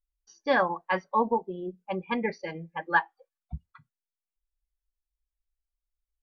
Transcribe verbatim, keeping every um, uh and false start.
still as Ogilvy and Henderson had left it.